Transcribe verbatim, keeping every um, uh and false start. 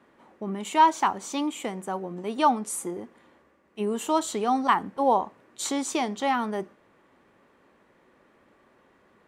我们需要小心选择我们的用词，比如说使用懒惰、吃线这样的